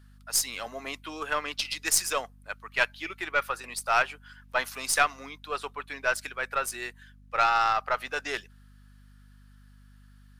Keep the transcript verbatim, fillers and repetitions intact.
assim, é um momento realmente de decisão, né? Porque aquilo que ele vai fazer no estágio vai influenciar muito as oportunidades que ele vai trazer para a vida dele.